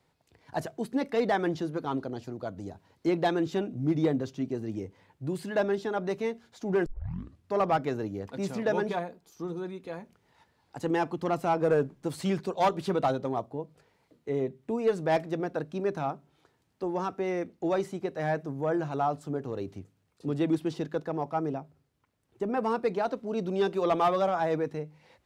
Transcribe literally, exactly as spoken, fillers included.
अच्छा, उसने कई डायमेंशंस पे काम करना शुरू कर दिया। एक डायमेंशन मीडिया इंडस्ट्री के जरिए, दूसरी डायमेंशन आप देखें स्टूडेंट तलबा के जरिए, अच्छा, तीसरी डायमेंशन क्या है? स्टूडेंट के जरिए क्या है? अच्छा, मैं आपको थोड़ा सा अगर तफसील तो और पीछे बता देता हूँ आपको। टू इयर्स बैक जब मैं तुर्की में था तो वहाँ पे ओ आई सी के तहत वर्ल्ड हलाल समिट हो रही थी, मुझे भी उसमें शिरकत का मौका मिला। जब मैं वहाँ पे गया तो पूरी दुनिया के उलमा वगैरह आए हुए थे।